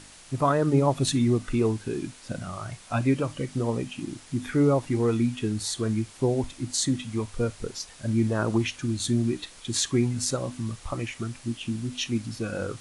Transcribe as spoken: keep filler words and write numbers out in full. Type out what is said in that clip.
"If I am the officer you appeal to," said I, "I do not acknowledge you. You threw off your allegiance when you thought it suited your purpose, and you now wish to resume it to screen yourself from a punishment which you richly deserve.